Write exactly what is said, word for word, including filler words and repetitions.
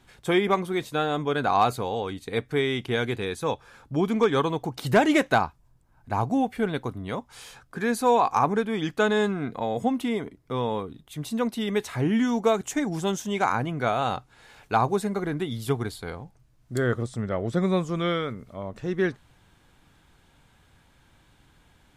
저희 방송에 지난번에 나와서 이제 에프에이 계약에 대해서 모든 걸 열어놓고 기다리겠다. 라고 표현을 했거든요. 그래서 아무래도 일단은 어, 홈팀, 어, 지금 친정팀의 잔류가 최우선 순위가 아닌가라고 생각을 했는데 이적을 했어요. 네, 그렇습니다. 오세근 선수는 어, 케이비엘